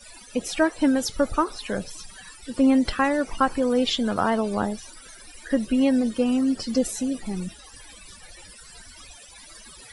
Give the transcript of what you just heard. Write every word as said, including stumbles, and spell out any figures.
It struck him as preposterous that the entire population of Edelweiss could be in the game to deceive him.